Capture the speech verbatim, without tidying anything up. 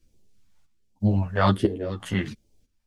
哦，了解了解。